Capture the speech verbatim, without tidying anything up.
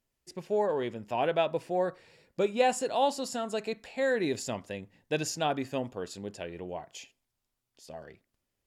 before or even thought about before. But yes, it also sounds like a parody of something that a snobby film person would tell you to watch. Sorry.